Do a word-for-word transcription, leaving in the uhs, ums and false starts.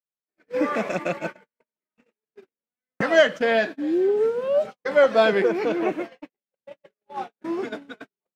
Come here, Ted. Come here, baby.